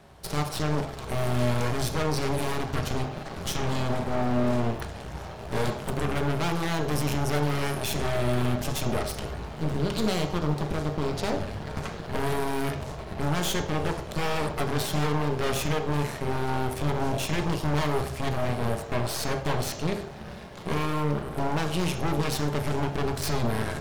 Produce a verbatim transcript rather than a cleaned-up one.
dostawcą rozwiązań E R P, czyli, czyli oprogramowania do zarządzania przedsiębiorstwem. Mhm. I na jakie rynki produkujecie? Nasze produkty adresujemy do średnich firm, średnich i małych firm w Polsce, polskich. Na dziś głównie są to firmy produkcyjne,